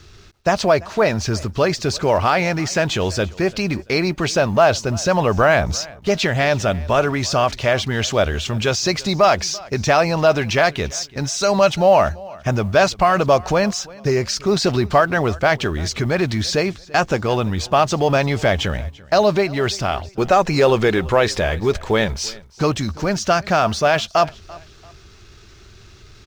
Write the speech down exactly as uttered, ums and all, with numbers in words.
That's why Quince is the place to score high-end essentials at fifty to eighty percent less than similar brands. Get your hands on buttery soft cashmere sweaters from just sixty bucks, Italian leather jackets, and so much more. And the best part about Quince, they exclusively partner with factories committed to safe, ethical, and responsible manufacturing. Elevate your style without the elevated price tag with Quince. Go to quince dot com slash up.